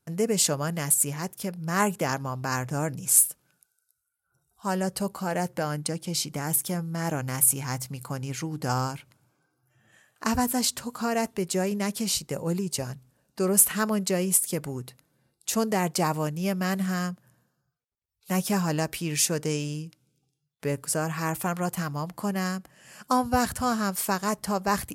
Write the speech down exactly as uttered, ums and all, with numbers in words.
بنده به شما نصیحت که مرگ درمان بردار نیست. حالا تو کارت به آنجا کشیده است که مرا نصیحت می کنی رو دار. عوضش تو کارت به جایی نکشیده اولی جان. درست همان جایی است که بود. چون در جوانی من هم نه که حالا پیر شده ای. بگذار حرفم را تمام کنم. آن وقتها هم فقط تا وقتی